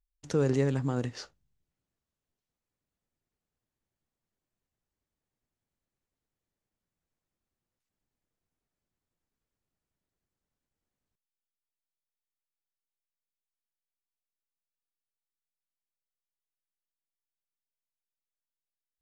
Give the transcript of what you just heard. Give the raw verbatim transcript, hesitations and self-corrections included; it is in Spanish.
Esto del Día de las Madres.